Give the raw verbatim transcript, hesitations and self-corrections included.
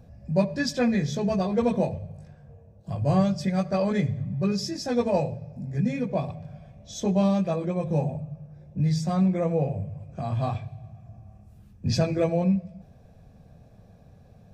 Baptistani soba dalgabako aba chingata oni balsi sagabo gnigapa soba dalgabako nisan gramo kaha nisan gramon